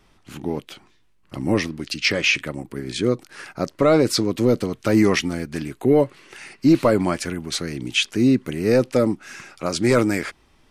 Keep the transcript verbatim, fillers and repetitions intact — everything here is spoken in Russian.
в год, а может быть и чаще, кому повезет, отправиться вот в это вот таежное далеко и поймать рыбу своей мечты, при этом размерных